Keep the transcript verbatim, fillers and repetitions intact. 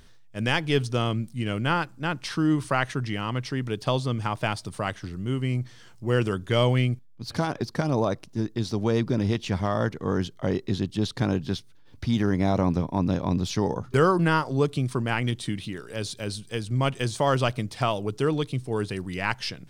And that gives them, you know, not not true fracture geometry, but it tells them how fast the fractures are moving, where they're going. It's kind of, it's kind of like, is the wave going to hit you hard, or is or is it just kind of just petering out on the on the on the shore? They're not looking for magnitude here, as as as much as far as I can tell. What they're looking for is a reaction.